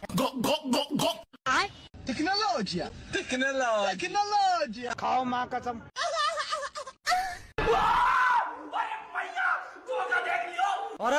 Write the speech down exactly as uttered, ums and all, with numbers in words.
Go, go, go, go. Ay? Teknolojiya. Teknolojiya. Teknolojiya. Kau makan kasam. Wah! Banyak banyak. Gua kaget yo.